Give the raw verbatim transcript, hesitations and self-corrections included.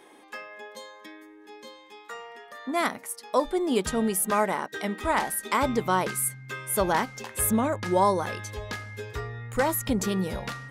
Next, open the Atomi Smart app and press Add Device. Select Smart Wall Light. Press Continue.